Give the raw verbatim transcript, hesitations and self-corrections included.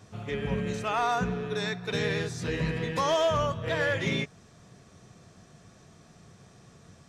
que por mi sangre crece mi boquería.